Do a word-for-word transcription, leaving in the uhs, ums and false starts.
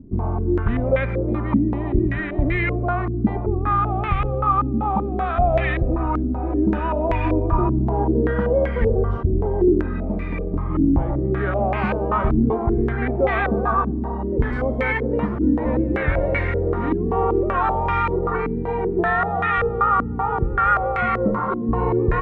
You let me be, you make me fly with you. You make me high, you bring me down, you set me free. You know me now.